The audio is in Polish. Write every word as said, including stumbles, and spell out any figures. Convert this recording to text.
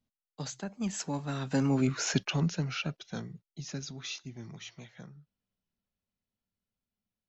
"Ostatnie słowa wymówił syczącym szeptem i ze złośliwym uśmiechem."